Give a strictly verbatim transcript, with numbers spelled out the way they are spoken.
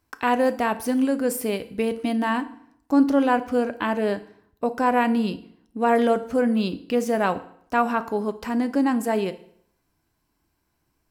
आरो दाबजों लोगोसे बेटमेनआ कन्ट्र'लारफोर आरो अकारानि वारल'डफोरनि गेजेराव दावहाखौ होबथानो गोनां जायो।